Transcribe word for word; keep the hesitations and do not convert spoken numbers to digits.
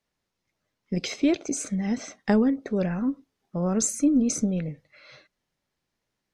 Deg tefyirt tis snat, awal n tura, ɣur-s sin n yismilen.